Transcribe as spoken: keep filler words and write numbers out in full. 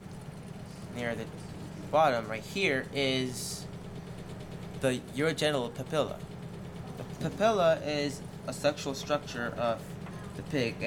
near the bottom right here is the urogenital papilla. The papilla is a sexual structure of the pig.